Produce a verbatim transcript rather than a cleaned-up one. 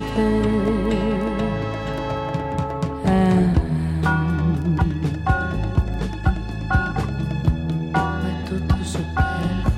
Ma tutto superfluo.